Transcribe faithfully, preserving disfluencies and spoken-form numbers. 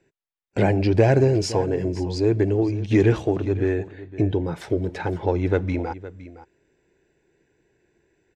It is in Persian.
رنج و درد انسان امروزه به نوعی گره خورده به این دو مفهوم تنهایی و بی‌معنی.